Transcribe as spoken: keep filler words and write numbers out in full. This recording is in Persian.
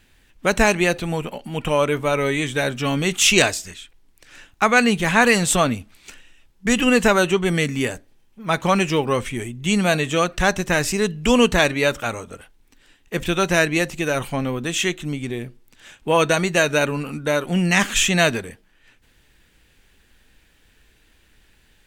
و تربیت متعارف و رایج در جامعه چی هستش؟ اول اینکه هر انسانی بدون توجه به ملیت، مکان جغرافیایی، دین و نژاد تحت تاثیر دو نوع تربیت قرار داره. ابتدا تربیتی که در خانواده شکل میگیره و آدمی در, در, اون, در اون نقشی نداره